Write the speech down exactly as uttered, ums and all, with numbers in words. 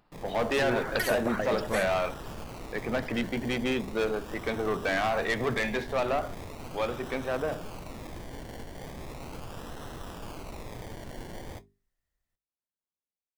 बहुत ही यार ऐसा अजीब सा लगता है यार, कितना क्रीपी क्रीपी सीक्वेंसेस होते हैं यार। एक वो डेंटिस्ट वाला वो वाला सीक्वेंस याद है?